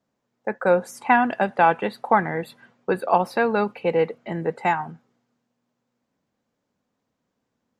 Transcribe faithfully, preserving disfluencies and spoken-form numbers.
The ghost town of Dodges Corners was also located in the town.